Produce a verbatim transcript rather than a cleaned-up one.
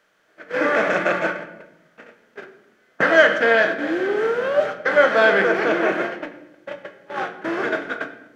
Come here, Ted. Come here, baby.